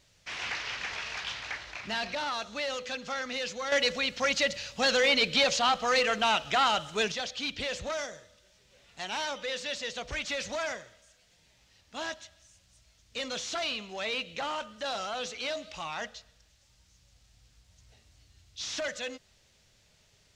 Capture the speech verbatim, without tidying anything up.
Now, God will confirm His word if we preach it, whether any gifts operate or not. God will just keep His word. And our business is to preach His word. But in the same way, God does impart certain